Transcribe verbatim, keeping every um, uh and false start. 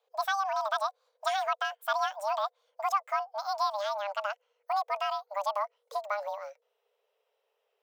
ᱫᱤᱥᱟᱹᱭᱮᱢ ᱩᱱᱤ ᱞᱮᱫᱟ ᱡᱮ ᱡᱟᱦᱟᱸᱭ ᱦᱚᱲᱴᱟ ᱥᱟᱹᱨᱤᱭᱟᱜ ᱡᱤᱭᱚᱱ ᱨᱮ ᱜᱚᱡᱚᱜ ᱠᱷᱚᱱ ᱱᱮᱜᱼᱮ ᱜᱮ ᱨᱤᱦᱟᱹᱭ ᱧᱟᱢ ᱠᱟᱫᱟ ᱩᱱᱤ ᱯᱚᱨᱫᱟ ᱨᱮ ᱜᱚᱡᱮ ᱫᱚ ᱴᱷᱤᱠ ᱵᱟᱝ ᱦᱩᱭᱩᱜᱼᱟ।